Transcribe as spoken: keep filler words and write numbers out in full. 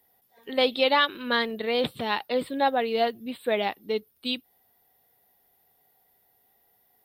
La higuera Manresa es una variedad "bífera" de tipo